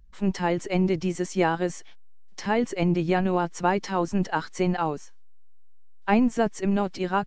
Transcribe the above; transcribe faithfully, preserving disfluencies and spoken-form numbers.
teils Ende dieses Jahres, teils Ende Januar zweitausendachtzehn aus. Einsatz im Nordirak.